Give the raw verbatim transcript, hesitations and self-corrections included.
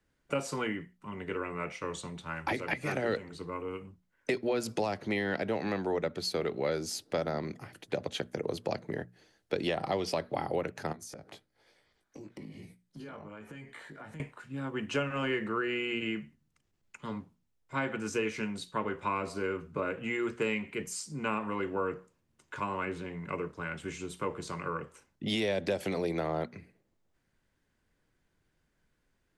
Definitely, I'm gonna get around that show sometime because I, I I've heard good gotta. things about it. It was Black Mirror. I don't remember what episode it was, but um, I have to double check that it was Black Mirror. But yeah, I was like, wow, what a concept. Yeah, but So I think I think yeah, we generally agree. Um, Privatization's probably positive, but you think it's not really worth colonizing other planets. We should just focus on Earth. yeah, definitely not.